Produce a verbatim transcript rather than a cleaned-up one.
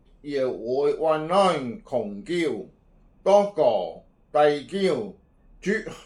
也會患難窮憍，多過低憍，絕